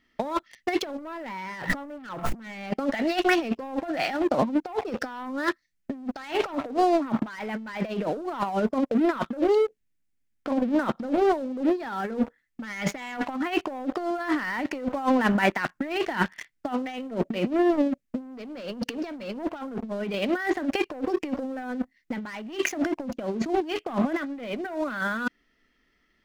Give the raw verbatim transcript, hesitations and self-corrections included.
Ủa, nói chung á là con đi học mà con cảm giác mấy thầy cô có vẻ ấn tượng hông tốt về con á. Ừm, toán con cũng học bài làm bài đầy đủ rồi, con cũng nộp đúng con cũng nộp đúng luôn, đúng giờ luôn. Mà sao con thấy cô cứ á hả, kêu con làm bài tập riết à. Con đang được điểm, ưm, điểm miệng, kiểm tra miệng của con được mười điểm á, xong cái cô cứ kêu con lên làm bài riết, xong cái cô trừ xuống riết còn có năm điểm luôn à.